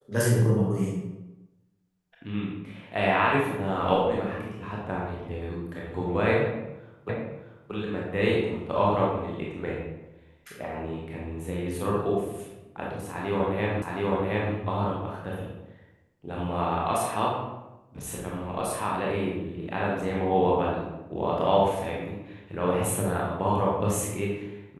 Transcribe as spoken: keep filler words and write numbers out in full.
لازم يكونوا موجودين. إمم. آآ عارف أنا عمري ما حكيت لحد عن اللي كان جوايا، كل ما اتضايق كنت أهرب من الإدمان، يعني كان زي زرار off أدوس عليه وأنام، عليه وأنام، أهرب، أختفي. لمّا أصحى بس لمّا أصحى ألاقي الألم زي ما هو بل وأضعاف فاهمني؟ اللي هو باحس أنا باهرب بس إيه